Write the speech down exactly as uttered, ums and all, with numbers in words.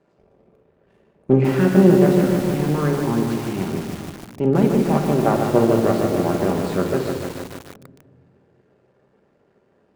When you have an investor hammering on speed, they might be talking about total addressable market on the surface,